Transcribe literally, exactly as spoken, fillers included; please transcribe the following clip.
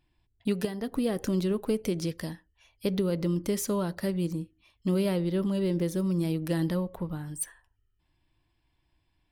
Uganda ku yatungire okwetegyeka, Edward Muteesa owa kabiri niwe yabaire omwebembezi omunya-Uganda w'okubanza.